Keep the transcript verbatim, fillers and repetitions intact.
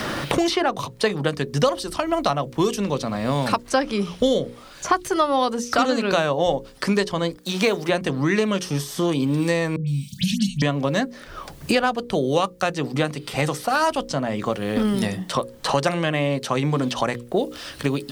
통실하고 갑자기 우리한테 느닷없이 설명도 안 하고 보여주는 거잖아요. 갑자기. 어. 차트 넘어가듯이 짜르르. 그러니까요. 어. 근데 저는 이게 우리한테 울림을 줄 수 있는 중요한 거는 일 화부터 오 화까지 우리한테 계속 쌓아줬잖아요. 이거를. 음. 네. 저, 저 장면에 저 인물은 저랬고 그리고